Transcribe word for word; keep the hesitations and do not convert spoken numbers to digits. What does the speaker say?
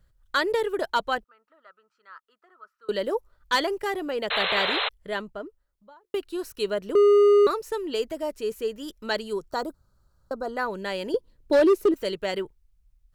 Underwood అపార్ట్మెంట్లో లభించిన ఇతర వస్తువులలో అలంకారమైన కటారి, రంపం, బార్బెక్యూ స్కివర్లు, మాంసం లేతగా చేసేది మరియు తరుగు బల్ల ఉన్నాయని పోలీసులు తెలిపారు.